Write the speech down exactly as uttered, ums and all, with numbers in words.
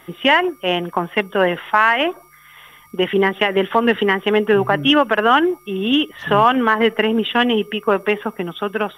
en concepto de F A E, de financia, del Fondo de Financiamiento Educativo, uh-huh. perdón, y son más de tres millones y pico de pesos que nosotros